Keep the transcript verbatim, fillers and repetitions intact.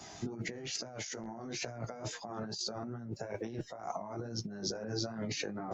نوکش در شمال شرق افغانستان منطقه‌ای فعال از نظر زمین‌شناسی